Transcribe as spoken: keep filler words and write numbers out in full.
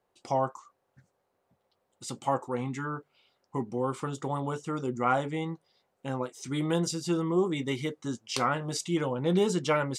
park, it's a park ranger, her boyfriend's going with her, they're driving, and like three minutes into the movie, they hit this giant mosquito, and it is a giant